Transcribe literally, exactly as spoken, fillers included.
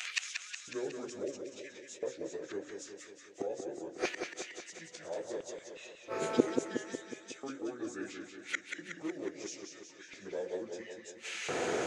Numerous moments, special episodes, crossover, concepts, free organization, can be privileged about other teams.